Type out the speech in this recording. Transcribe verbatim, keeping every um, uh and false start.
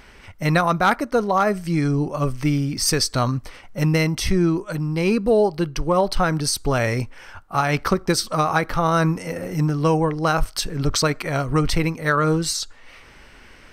And now I'm back at the live view of the system, and then to enable the dwell time display, I click this uh, icon in the lower left. It looks like uh, rotating arrows.